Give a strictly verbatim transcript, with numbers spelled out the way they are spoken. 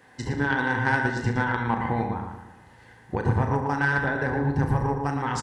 اجتماعنا هذا اجتماعا مرحوما، وتفرقنا بعده تفرقا معصوما.